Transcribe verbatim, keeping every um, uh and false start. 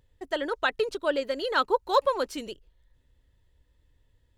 జాగ్రత్తలను పట్టించుకోలేదని నాకు కోపం వచ్చింది.